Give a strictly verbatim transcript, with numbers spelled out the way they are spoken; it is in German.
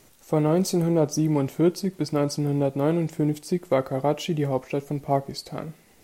Von neunzehnhundertsiebenundvierzig bis neunzehnhundertneunundfünfzig war Karatschi die Hauptstadt von Pakistan.